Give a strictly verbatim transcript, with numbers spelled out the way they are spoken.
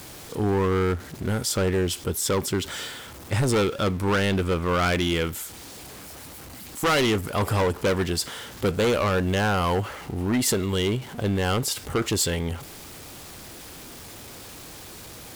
or not ciders, but seltzers. It has a, a brand of a variety of variety of alcoholic beverages, but they are now recently announced purchasing